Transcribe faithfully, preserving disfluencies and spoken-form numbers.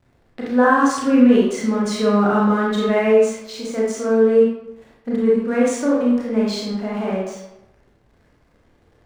"At last we meet, Monsieur Armand Gervais," she said slowly, and with a graceful inclination of her head.